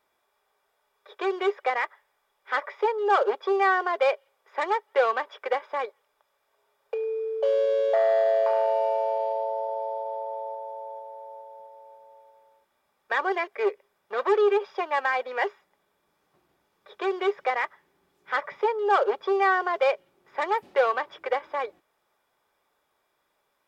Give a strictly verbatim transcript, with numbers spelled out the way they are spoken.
危険ですから、白線の内側まで下がってお待ちください。まもなく上り列車が参ります。危険ですから、白線の内側まで下がってお待ちください。